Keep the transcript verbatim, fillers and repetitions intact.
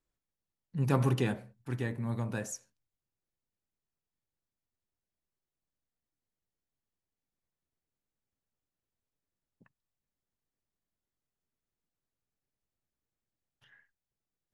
Então porquê? Porquê é que não acontece?